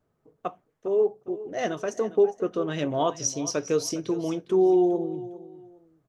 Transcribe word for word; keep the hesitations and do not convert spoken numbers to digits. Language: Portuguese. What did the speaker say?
há pouco... É, não faz tão pouco que eu tô no remoto, assim, só que eu sinto muito...